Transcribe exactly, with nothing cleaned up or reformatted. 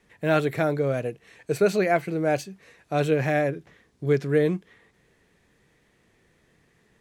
and Aja can't go at it, especially after the match Aja had with Rin.